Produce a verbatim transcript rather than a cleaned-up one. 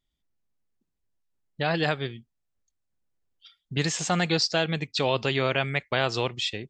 Yani abi birisi sana göstermedikçe o adayı öğrenmek bayağı zor bir şey.